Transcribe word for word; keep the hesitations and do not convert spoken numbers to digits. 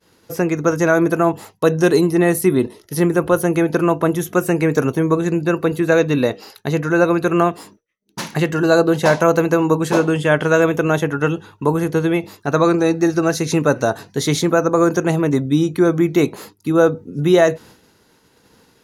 पदसंख्या पदाचे नाव मित्रांनो पदवीधर इंजिनियर सिव्हिल. त्याच्या मित्रांनो पदसंख्या मित्रांनो पंचवीस पदसंख्या मित्रांनो तुम्ही बघू शकता मित्रांनो पंचवीस जागा दिलेल्या आहे. अशा टोटल जागा मित्रांनो अशा टोटल जागा दोनशे अठरा होता मित्रांनो बघू शकता दोनशे अठरा जागा मित्रांनो अशा टोटल बघू शकता तुम्ही. आता बघा दिली तुम्हाला शैक्षणिक पात्रता. तर शैक्षणिक पात्रता बघा मित्रांनो ह्यामध्ये बी किंवा बी टेक किंवा बी आय